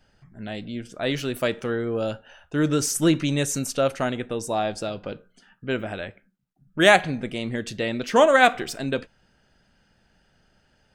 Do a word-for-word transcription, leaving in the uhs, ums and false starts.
And I usually, I usually fight through uh, through the sleepiness and stuff, trying to get those lives out, but a bit of a headache. Reacting to the game here today, and the Toronto Raptors end up